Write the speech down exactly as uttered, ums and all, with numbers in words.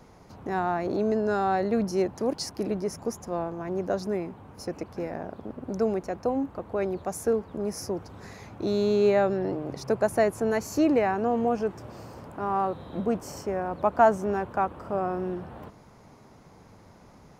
Именно люди творческие, люди искусства, они должны все-таки думать о том, какой они посыл несут. И что касается насилия, оно может быть показано как